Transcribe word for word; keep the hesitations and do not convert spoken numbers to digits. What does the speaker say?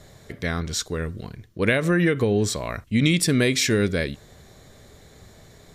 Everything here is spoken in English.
down to square one. Whatever your goals are, you need to make sure that